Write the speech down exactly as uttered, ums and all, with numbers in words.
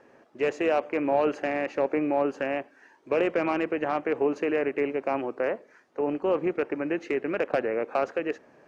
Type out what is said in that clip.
जैसे आपके मॉल्स हैं, शॉपिंग मॉल्स हैं, बड़े पैमाने पे जहाँ पे होलसेल या रिटेल का काम होता है, तो उनको अभी प्रतिबंधित क्षेत्र में रखा जाएगा। खासकर जैसे